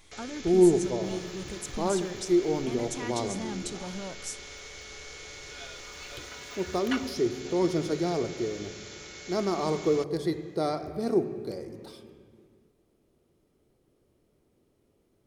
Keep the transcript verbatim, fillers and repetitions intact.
Other pieces of meat with its pincers and attaches them to the hooks. Mutta yksi toisensa jälkeen nämä alkoivat esittää verukkeita.